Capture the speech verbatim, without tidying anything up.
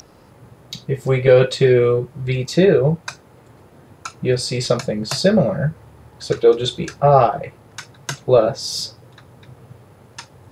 If we go to V two, you'll see something similar, except it'll just be I plus